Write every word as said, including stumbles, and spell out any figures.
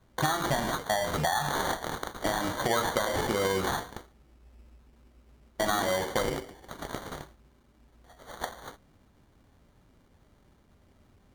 content of that and force that I C A N I O state.